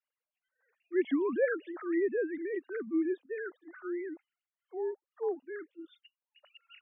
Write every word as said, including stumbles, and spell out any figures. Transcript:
Ritual dance in Korea designates a Buddhist dance in Korean or folk dances.